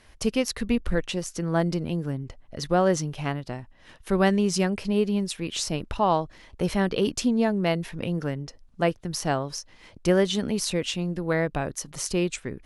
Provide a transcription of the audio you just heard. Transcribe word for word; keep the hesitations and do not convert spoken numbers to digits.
Tickets could be purchased in London, England, as well as in Canada, for when these young Canadians reached Saint Paul, they found eighteen young men from England, like themselves, diligently searching the whereabouts of the stage route.